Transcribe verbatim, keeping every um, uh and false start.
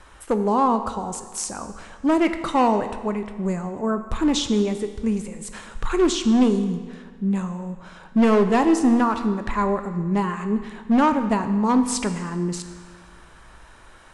The law calls it so. Let it call it what it will, or punish me as it pleases. Punish me? No, no, that is not in the power of man, not of that monster man, Miss